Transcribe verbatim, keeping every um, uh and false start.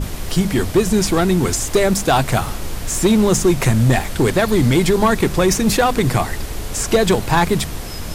Keep your business running with Stamps dot com. Seamlessly connect with every major marketplace and shopping cart. Schedule package